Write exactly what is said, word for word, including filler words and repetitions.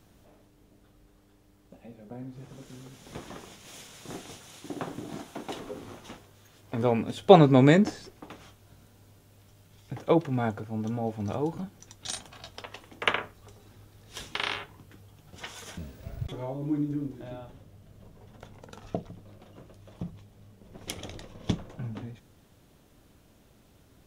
Hij zou bijna zeggen dat hij... En dan een spannend moment. Het openmaken van de mol van de ogen. Vooral, dat moet je niet doen. Ja.